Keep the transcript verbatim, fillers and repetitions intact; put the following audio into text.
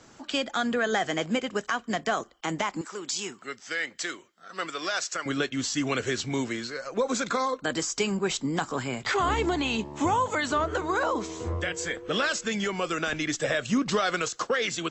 Kid under eleven admitted without an adult, and that includes you. Good thing, too. I remember the last time we let you see one of his movies. Uh, what was it called? The Distinguished Knucklehead. Criminy! Rover's on the roof! That's it. The last thing your mother and I need is to have you driving us crazy with